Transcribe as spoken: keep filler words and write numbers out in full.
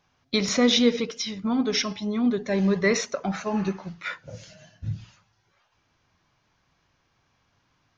Il s'agit effectivement de champignons de taille modeste en forme de coupe.